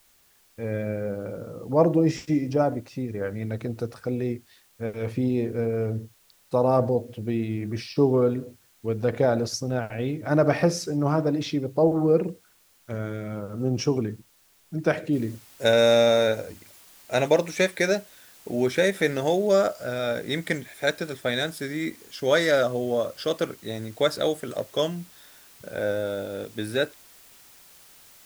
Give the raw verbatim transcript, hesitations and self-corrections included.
آه، برضو إشي إيجابي كثير، يعني إنك أنت تخلي آه، في آه، ترابط ب- بالشغل والذكاء الاصطناعي. أنا بحس إنه هذا الإشي بيطور آه، من شغلي. أنت احكي لي. آه انا برضو شايف كده، وشايف ان هو آه يمكن في حتة الفاينانس دي شوية هو شاطر، يعني كويس قوي في الارقام، آه بالذات